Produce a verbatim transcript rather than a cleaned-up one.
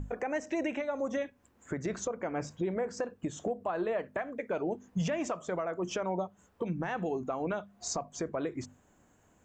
Chemistry दिखेगा मुझे, physics और केमिस्ट्री में सर किसको पहले अटेम्प्ट करूं, यही सबसे बड़ा क्वेश्चन होगा। तो मैं बोलता हूं ना सबसे पहले इस